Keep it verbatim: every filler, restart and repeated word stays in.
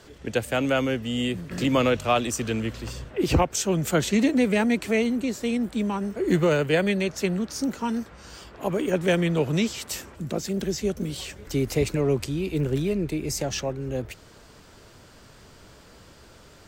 mit der Fernwärme. Wie klimaneutral ist sie denn wirklich? Ich habe schon verschiedene Wärmequellen gesehen, die man über Wärmenetze nutzen kann. Aber Erdwärme noch nicht. Und das interessiert mich. Die Technologie in Rien, die ist ja schon